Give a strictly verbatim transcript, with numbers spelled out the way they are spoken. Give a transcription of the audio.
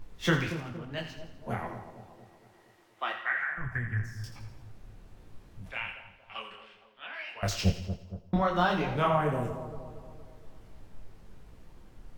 Sure be fun, wouldn't it? Well, but I don't think it's that out of question. More than I do. No, I don't.